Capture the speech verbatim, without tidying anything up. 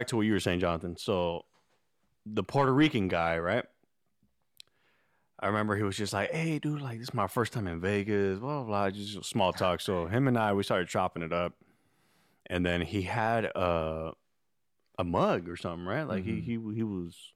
to what you were saying, Jonathan. So the Puerto Rican guy, right? I remember he was just like, hey, dude, like, this is my first time in Vegas, blah, blah, blah, just small talk. So him and I, we started chopping it up. And then he had a, a mug or something, right? Like, mm-hmm. he, he he was